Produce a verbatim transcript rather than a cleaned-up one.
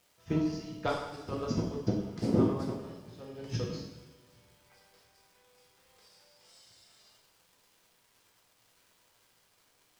Für sie ganz besonders verbunden, aber man noch einen besonderen Schutz.